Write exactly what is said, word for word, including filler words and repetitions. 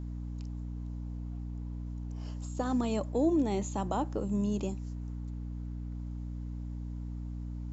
самая умная собака в мире